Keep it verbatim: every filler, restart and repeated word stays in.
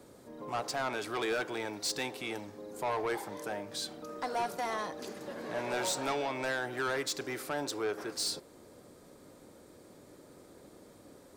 My town is really ugly and stinky and far away from things. I love that. And there's no one there your age to be friends with. It's